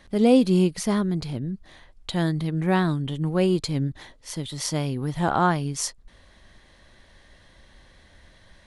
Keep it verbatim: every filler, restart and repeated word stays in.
The lady examined him, turned him round and weighed him, so to say, with her eyes.